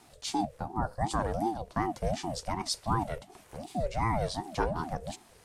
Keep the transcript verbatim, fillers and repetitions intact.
Cheap, but workers on illegal plantations get exploited, and huge areas of jungle get